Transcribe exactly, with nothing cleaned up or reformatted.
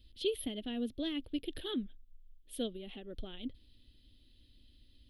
She said if I was black we could come, Sylvia had replied.